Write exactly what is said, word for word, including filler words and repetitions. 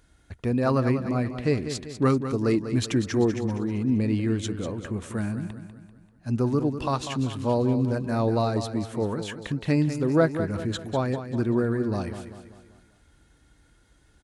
I can elevate my taste, wrote the late Mister George Marine many years ago to a friend, and the little posthumous volume that now lies before us contains the record of his quiet literary life.